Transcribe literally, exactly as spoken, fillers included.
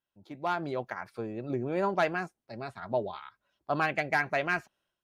คิดว่ามีโอกาสฟื้นหรือไม่ต้องไตรมาสไตรมาสสามเปล่าวะประมาณกลางๆไตรมาส